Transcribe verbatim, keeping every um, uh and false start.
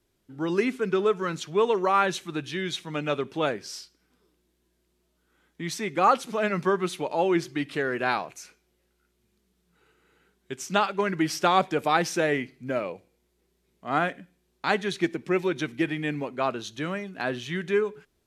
relief and deliverance will arise for the Jews from another place. You see, God's plan and purpose will always be carried out. It's not going to be stopped if I say no. All right? I just get the privilege of getting in what God is doing, as you do.